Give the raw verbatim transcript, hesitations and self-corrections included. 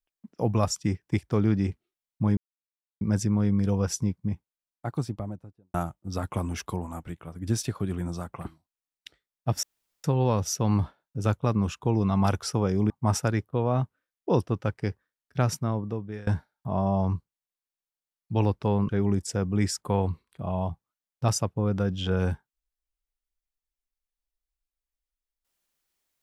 oblasti týchto ľudí moj, medzi mojimi rovesníkmi. Ako si pamätáte na základnú školu napríklad? Kde ste chodili na základnú? Absolvoval som základnú školu na Marxovej ulici Masarykova. Bolo to také krásne obdobie. Bolo to tej ulice blízko. Dá sa povedať, že